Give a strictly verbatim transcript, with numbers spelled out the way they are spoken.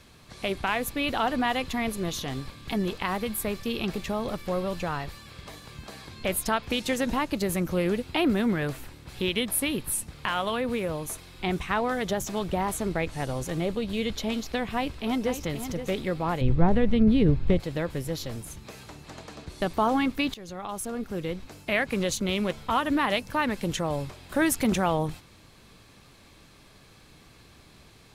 a five-speed automatic transmission, and the added safety and control of four-wheel drive. Its top features and packages include a moonroof, heated seats, alloy wheels, and power-adjustable gas and brake pedals enable you to change their height and distance to fit your body rather than you fit to their positions. The following features are also included: air conditioning with automatic climate control, cruise control,